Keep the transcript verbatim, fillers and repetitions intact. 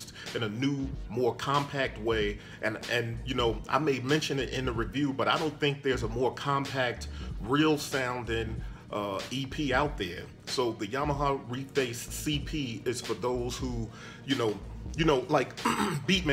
in a new, more compact way. And, and you know, I may mention it in the review, but I don't think there's a more compact, real sounding uh, E P out there. So the Yamaha Reface C P is for those who, you know, you know, like Beatman.